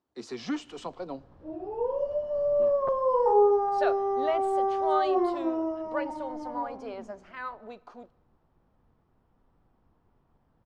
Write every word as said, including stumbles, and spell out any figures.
Et c'est juste son prénom. So, let's try to brainstorm some ideas as how we could